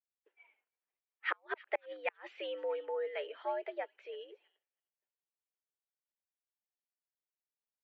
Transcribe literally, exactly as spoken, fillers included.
巧合地也是妹妹離開的日子。